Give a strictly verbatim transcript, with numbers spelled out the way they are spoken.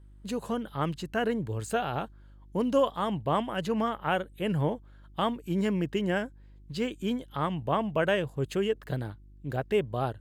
ᱡᱚᱠᱷᱚᱱ ᱟᱢ ᱪᱮᱛᱟᱱ ᱨᱮᱧ ᱵᱷᱚᱨᱥᱟᱜᱼᱟ ᱩᱱᱫᱚ ᱟᱢ ᱵᱟᱢ ᱟᱸᱡᱚᱢᱟ ᱟᱨ ᱮᱱᱦᱚᱸ ᱟᱢ ᱤᱧᱮᱢ ᱢᱤᱛᱟᱹᱧᱟ ᱡᱮ ᱤᱧ ᱟᱢ ᱵᱟᱢ ᱵᱟᱰᱟᱭ ᱦᱚᱪᱚᱭᱮᱫ ᱠᱟᱱᱟ ? (ᱜᱟᱛᱮ ᱵᱟᱨ)